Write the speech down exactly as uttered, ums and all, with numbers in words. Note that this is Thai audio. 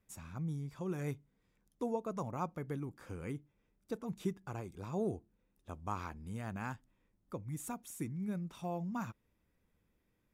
สามีเขาเลยตัวก็ต้องรับไปเป็นลูกเขยจะต้องคิดอะไรอีกเล่าแล้วบ้านเนี่ยนะก็มีทรัพย์สินเงินทองมาก